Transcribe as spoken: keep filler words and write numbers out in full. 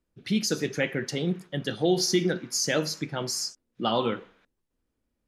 the peaks of your track are tamed, and the whole signal itself becomes louder.